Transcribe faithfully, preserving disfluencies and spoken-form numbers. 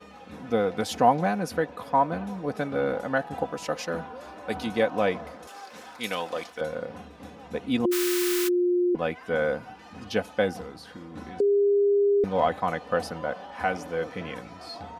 the the strongman is very common within the American corporate structure. Like you get like, you know, like the the Elon, like the Jeff Bezos, who is a single iconic person that has the opinions